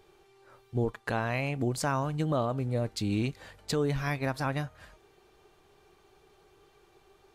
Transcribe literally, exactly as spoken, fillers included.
một cái bốn sao ấy, nhưng mà mình chỉ chơi hai cái năm sao nhá.